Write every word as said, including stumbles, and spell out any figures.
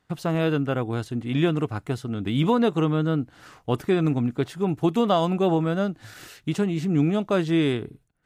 협상해야 된다라고 해서 이제 일 년으로 바뀌었었는데 이번에 그러면은 어떻게 되는 겁니까? 지금 보도 나오는 거 보면은 이천이십육 년까지